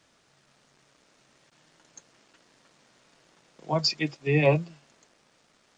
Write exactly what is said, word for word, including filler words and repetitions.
Once you get to the end,